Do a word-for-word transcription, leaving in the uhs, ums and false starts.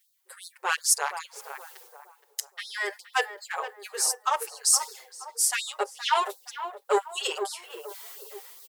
Botstock. And, but, you know, it was obvious. So about a week